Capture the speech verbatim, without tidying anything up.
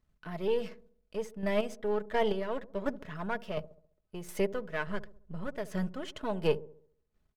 अरे, इस नए स्टोर का लेआउट बहुत भ्रामक है। इससे तो ग्राहक बहुत असंतुष्ट होंगे।